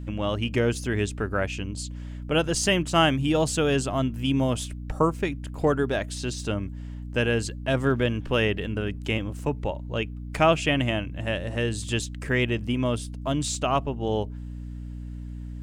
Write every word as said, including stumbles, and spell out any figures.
well. He goes through his progressions. But at the same time, he also is on the most perfect quarterback system that has ever been played in the game of football. Like, Kyle Shanahan ha- has just created the most unstoppable